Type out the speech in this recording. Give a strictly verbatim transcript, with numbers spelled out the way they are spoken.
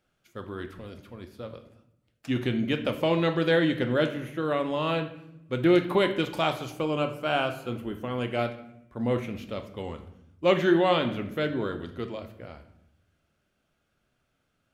February twentieth, twenty-seventh. You can get the phone number there, you can register online, but do it quick. This class is filling up fast since we finally got promotion stuff going. Luxury Wines in February with Good Life Guy.